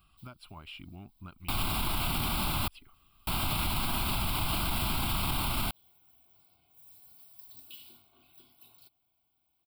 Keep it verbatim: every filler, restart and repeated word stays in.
That's why she won't let me with you.